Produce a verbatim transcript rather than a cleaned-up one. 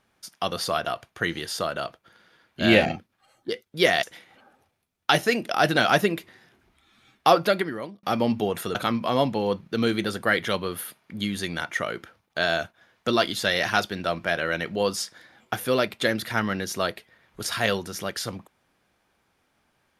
other side up, previous side up. Um, yeah. Yeah. I think, I don't know, I think, oh, don't get me wrong, I'm on board for the, I'm, I'm on board. The movie does a great job of using that trope. Uh, but like you say, it has been done better. And it was, I feel like James Cameron is like, was hailed as like some